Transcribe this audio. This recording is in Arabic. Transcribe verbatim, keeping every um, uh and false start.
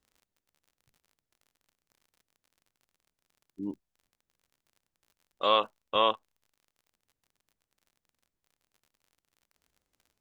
م- اه اه